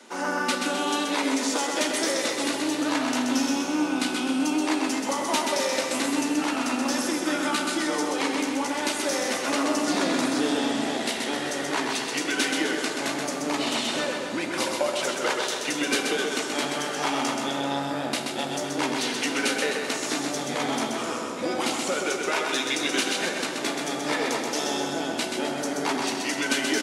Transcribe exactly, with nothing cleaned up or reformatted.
Give me the